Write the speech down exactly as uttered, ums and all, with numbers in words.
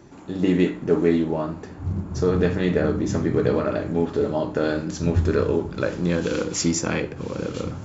live it the way you want. So definitely there will be some people that want to like move to the mountains, move to the like near the seaside or whatever.